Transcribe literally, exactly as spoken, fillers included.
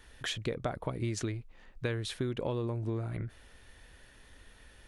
should get back quite easily. There is food all along the line.